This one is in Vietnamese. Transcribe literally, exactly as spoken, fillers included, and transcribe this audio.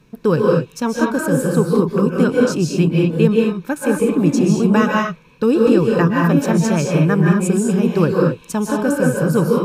tuổi trong các cơ sở giáo dục thuộc đối tượng chỉ định để tiêm vaccine covid mười chín mũi ba, tối thiểu tám mươi phần trăm trẻ từ năm đến dưới mười hai tuổi trong các cơ sở giáo dục.